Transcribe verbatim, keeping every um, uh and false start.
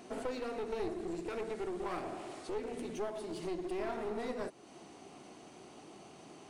Feet underneath, because he's going to give it away. So even if he drops his head down in there, that's